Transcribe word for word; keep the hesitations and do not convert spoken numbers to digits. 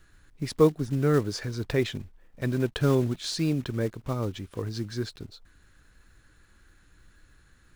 He spoke with nervous hesitation, and in a tone which seemed to make apology for his existence.